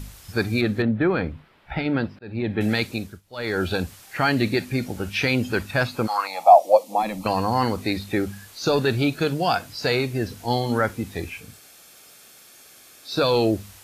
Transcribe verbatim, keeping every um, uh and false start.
that he had been doing, payments that he had been making to players and trying to get people to change their testimony about what might have gone on with these two so that he could what? Save his own reputation. So